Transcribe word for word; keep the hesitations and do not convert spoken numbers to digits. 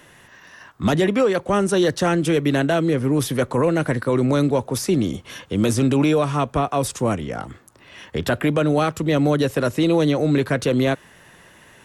Majaribio ya kwanza ya chanjo ya binadamu ya virusi vya corona katika ulimwengu wa kusini imezinduliwa hapa Australia. Takriban watu mia moja thelathini wenye umri kati ya miaka